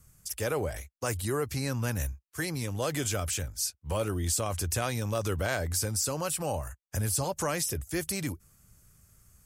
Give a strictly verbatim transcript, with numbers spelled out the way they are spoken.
Getaway, like European linen, premium luggage options, buttery soft Italian leather bags, and so much more. And it's all priced at fifty to